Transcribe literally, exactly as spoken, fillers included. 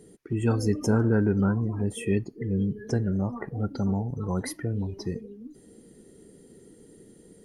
Plusieurs États, l'Allemagne, la Suède et le Danemark notamment, l'ont expérimenté.